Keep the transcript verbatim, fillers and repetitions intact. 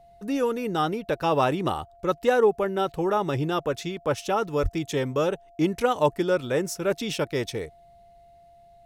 દર્દીઓની નાની ટકાવારીમાં, પ્રત્યારોપણના થોડા મહિના પછી પશ્ચાદવર્તી ચેમ્બર ઇન્ટ્રાઓક્યુલર લેન્સ રચી શકે છે.